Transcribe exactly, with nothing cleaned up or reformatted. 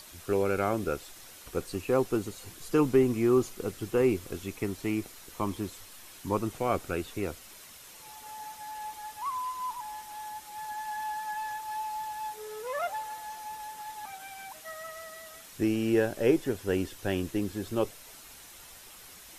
floor around us. But the shelf is still being used uh, today, as you can see from this modern fireplace here. The uh, age of these paintings is not